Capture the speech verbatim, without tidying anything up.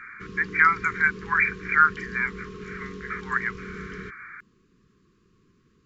Ben Joseph had portions served to them from food before him.